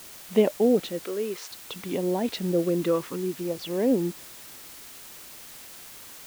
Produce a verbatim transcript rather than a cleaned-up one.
There ought at least to be a light in the window of Olivia's room.